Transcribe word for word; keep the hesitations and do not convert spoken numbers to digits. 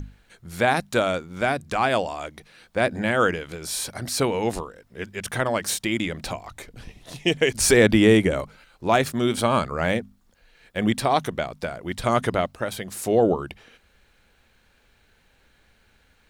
that uh, that dialogue, that narrative is, I'm so over it. it it's kind of like stadium talk in San Diego. Life moves on, right? And we talk about that. We talk about pressing forward.